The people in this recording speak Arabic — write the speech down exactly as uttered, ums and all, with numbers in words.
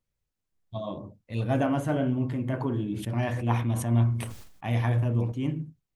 اه الغدا مثلا ممكن تاكل فراخ لحمه سمك، اي حاجه فيها بروتين.